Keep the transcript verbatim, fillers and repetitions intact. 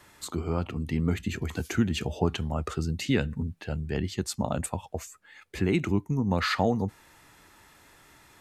gehört und den möchte ich euch natürlich auch heute mal präsentieren. Und dann werde ich jetzt mal einfach auf Play drücken und mal schauen, ob